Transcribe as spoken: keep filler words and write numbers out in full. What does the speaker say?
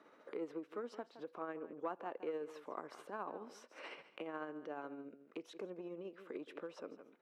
is we first have to define what that is for ourselves, and um, it's going to be unique for each person.